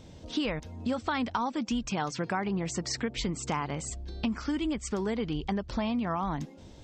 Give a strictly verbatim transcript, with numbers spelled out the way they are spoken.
Here, you'll find all the details regarding your subscription status, including its validity and the plan you're on.